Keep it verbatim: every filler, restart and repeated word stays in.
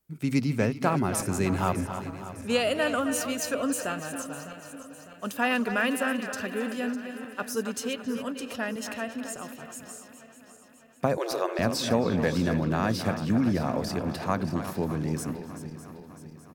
wie wir die Welt damals gesehen haben. Wir erinnern uns, wie es für uns damals war und feiern gemeinsam die Tragödien, Absurditäten und die Kleinigkeiten des Aufwachsens. Bei unserer Märzshow im Berliner Monarch hat Julia aus ihrem Tagebuch vorgelesen.